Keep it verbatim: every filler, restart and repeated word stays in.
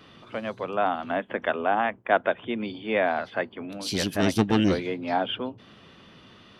Χρόνια πολλά, να είστε καλά. Καταρχήν υγεία, Σάκη μου, σας και εσένα και την οικογένειά σου.